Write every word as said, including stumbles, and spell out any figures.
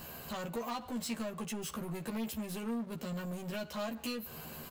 थार को। आप कौन सी कार को चूज करोगे कमेंट्स में जरूर बताना। महिंद्रा थार के